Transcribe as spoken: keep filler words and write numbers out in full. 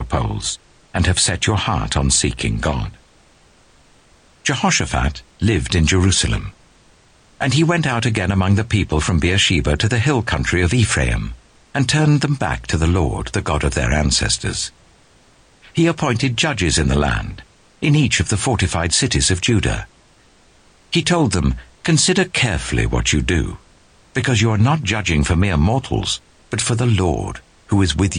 poles and have set your heart on seeking God. Jehoshaphat lived in Jerusalem, and he went out again among the people from Beersheba to the hill country of Ephraim, and turned them back to the Lord, the God of their ancestors. He appointed judges in the land, in each of the fortified cities of Judah. He told them, "Consider carefully what you do, because you are not judging for mere mortals, but for the Lord, who is with you."